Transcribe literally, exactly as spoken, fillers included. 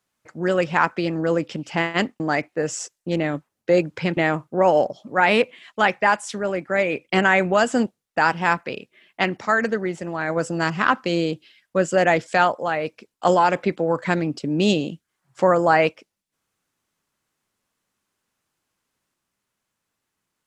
really happy and really content in like this, you know, big pimp role, right? Like that's really great. And I wasn't that happy. And part of the reason why I wasn't that happy was that I felt like a lot of people were coming to me for like